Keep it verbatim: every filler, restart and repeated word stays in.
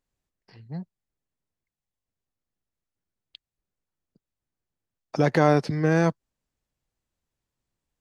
مهم. La carte mère,